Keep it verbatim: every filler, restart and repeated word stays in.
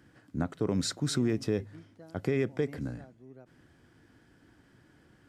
na ktorom skúsujete, aké je pekné.